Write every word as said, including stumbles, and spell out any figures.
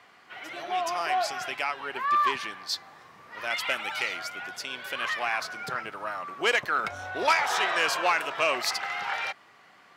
It's the only time since they got rid of divisions where that's been the case, that the team finished last and turned it around. Whitaker lashing this wide of the post.